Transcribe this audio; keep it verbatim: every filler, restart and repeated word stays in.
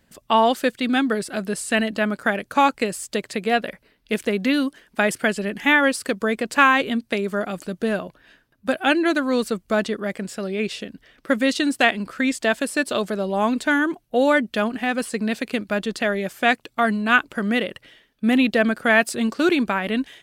If all fifty members of the Senate Democratic Caucus stick together. If they do, Vice President Harris could break a tie in favor of the bill. But under the rules of budget reconciliation, provisions that increase deficits over the long term or don't have a significant budgetary effect are not permitted. Many Democrats, including Biden,